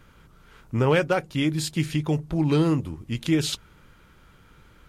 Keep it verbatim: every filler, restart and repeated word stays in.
Não é daqueles que ficam pulando e que